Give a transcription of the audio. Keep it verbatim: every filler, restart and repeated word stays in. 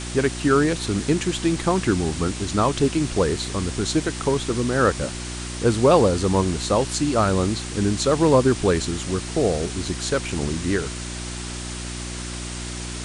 Yet a curious and interesting counter-movement is now taking place on the Pacific coast of America, as well as among the South Sea Islands and in several other places where coal is exceptionally dear.